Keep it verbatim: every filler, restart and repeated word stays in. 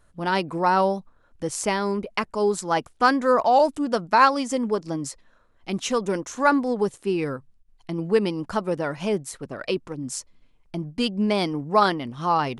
When I growl, the sound echoes like thunder all through the valleys and woodlands, and children tremble with fear, and women cover their heads with their aprons, and big men run and hide.